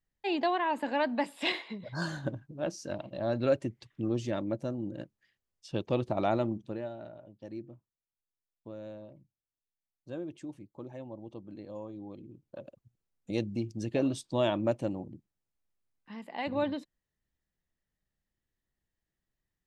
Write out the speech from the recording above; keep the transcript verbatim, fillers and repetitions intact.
يدور على ثغرات بس. بس يعني دلوقتي التكنولوجيا عامة سيطرت على العالم بطريقة غريبة، وزي ما بتشوفي كل حاجة مربوطة بالاي اي والحاجات دي، الذكاء الاصطناعي عامة وال... هسألك برضو